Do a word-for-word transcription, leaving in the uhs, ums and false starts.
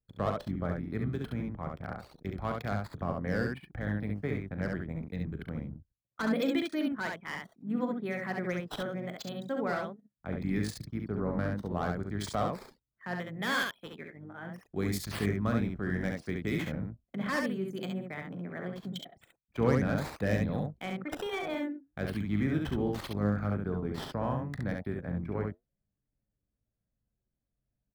brought to you by the In Between Podcast, a podcast about marriage, parenting, faith, and everything in between. On the In Between Podcast, you will hear how to raise children that change the world, ideas to keep the romance alive with your spouse, how to not hate your in-laws, ways to save money for your next vacation, and how to use the Enneagram in your relationship. Join us, Daniel, and Christina M., as we give you the tools to learn how to build a strong, connected, and joyful